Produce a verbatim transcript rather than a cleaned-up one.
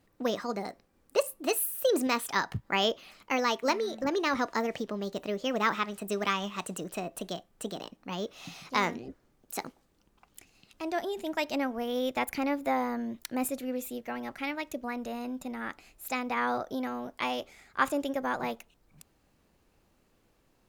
wait, hold up. This this seems messed up, right? Or like, let me let me now help other people make it through here without having to do what I had to do to, to get to get in, right? Yeah. Um, so. And don't you think, like, in a way, that's kind of the um, message we received growing up, kind of like to blend in, to not stand out? You know, I often think about, like,